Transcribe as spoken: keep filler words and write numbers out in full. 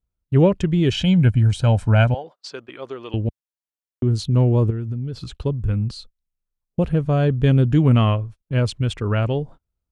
"You ought to be ashamed of yourself, Rattle," said the other little woman, who is no other than Missus Clubpins. "What have I been a-doing of?" asked Mister Rattle.